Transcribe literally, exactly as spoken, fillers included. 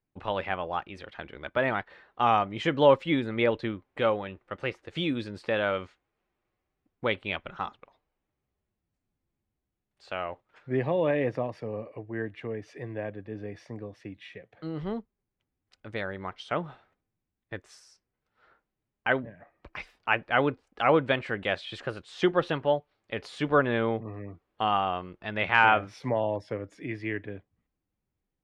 will probably have a lot easier time doing that. But anyway, um, you should blow a fuse and be able to go and replace the fuse instead of waking up in a hospital. So the Hull A is also a weird choice in that it is a single seat ship. Mm-hmm. Very much so. It's I, yeah. I I would I would venture a guess just because it's super simple, it's super new, mm-hmm. um, and they have yeah, it's small, so it's easier to